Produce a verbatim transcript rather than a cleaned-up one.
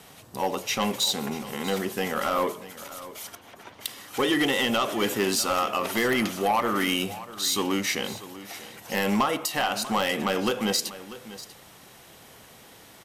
all the chunks and, and everything are out. What you're going to end up with is uh, a very watery solution. And my test, my, my litmus